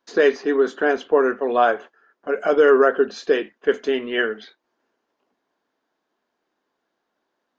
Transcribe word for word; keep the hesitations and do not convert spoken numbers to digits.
states he was transported for life, but other records state fifteen years.